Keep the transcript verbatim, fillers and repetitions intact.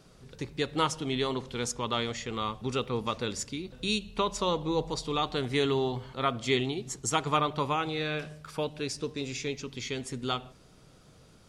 tych piętnastu milionów, które składają się na budżet obywatelski i to, co było postulatem wielu rad dzielnic, zagwarantowanie kwoty sto pięćdziesiąt tysięcy dla